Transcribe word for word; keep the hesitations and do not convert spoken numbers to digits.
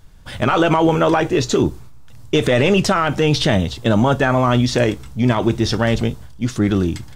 And I let my woman know like this too. If at any time things change, in a month down the line you say you're not with this arrangement, you free to leave.